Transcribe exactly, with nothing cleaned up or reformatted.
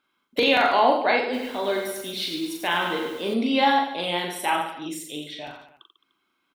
They are all brightly colored species found in India and Southeast Asia.